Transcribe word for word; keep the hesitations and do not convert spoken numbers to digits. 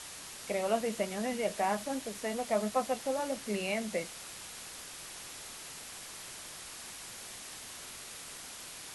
Creo los diseños desde casa, entonces lo que hago es pasárselo a los clientes.